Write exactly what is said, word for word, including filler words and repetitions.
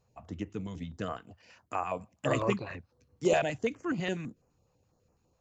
to get the movie done. Um, and oh, I think, okay. yeah, and I think for him,